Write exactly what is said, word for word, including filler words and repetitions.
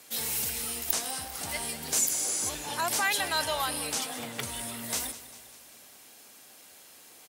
I'll find another one here.